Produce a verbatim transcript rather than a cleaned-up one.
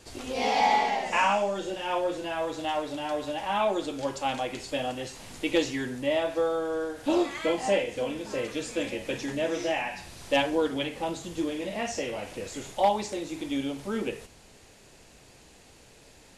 Yes. Hours and hours and hours and hours and hours and hours of more time I could spend on this because you're never, don't say it, don't even say it, just think it, but you're never that, that word when it comes to doing an essay like this. There's always things you can do to improve it.